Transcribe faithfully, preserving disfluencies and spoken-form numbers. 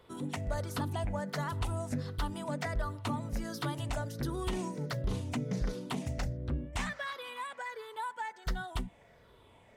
But it's not like waterproof. I mean, what I don't confuse when it comes to you. Nobody, nobody, nobody know